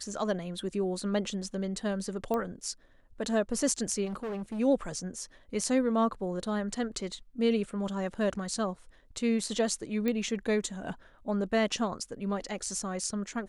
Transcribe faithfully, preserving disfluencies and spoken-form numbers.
mixes other names with yours and mentions them in terms of abhorrence, but her persistency in calling for your presence is so remarkable that I am tempted, merely from what I have heard myself, to suggest that you really should go to her on the bare chance that you might exercise some tranquil